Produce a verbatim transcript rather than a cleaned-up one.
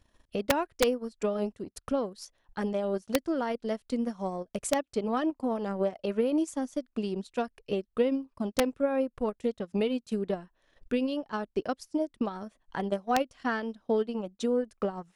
A dark day was drawing to its close, and there was little light left in the hall, except in one corner where a rainy sunset gleam struck a grim contemporary portrait of Mary Tudor, bringing out the obstinate mouth and the white hand holding a jeweled glove.